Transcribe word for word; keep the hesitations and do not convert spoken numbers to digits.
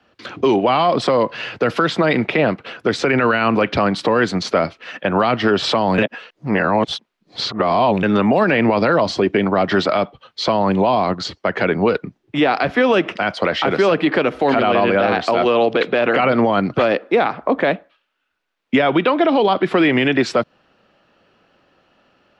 Oh, wow. So their first night in camp, they're sitting around like telling stories and stuff. And Roger's sawing it. You know, in the morning while they're all sleeping, Roger's up sawing logs by cutting wood. Yeah, I feel like that's what I should have I feel said. Like you could have formulated that a little bit better. Got in one. But yeah, okay. Yeah, we don't get a whole lot before the immunity stuff.